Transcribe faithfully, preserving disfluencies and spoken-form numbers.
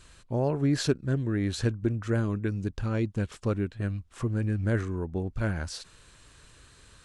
All recent memories had been drowned in the tide that flooded him from an immeasurable past.